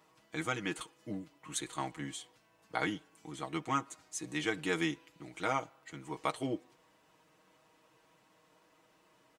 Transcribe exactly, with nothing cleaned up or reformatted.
Elle va les mettre où, tous ces trains en plus? Bah oui, aux heures de pointe, c'est déjà gavé. Donc là, je ne vois pas trop.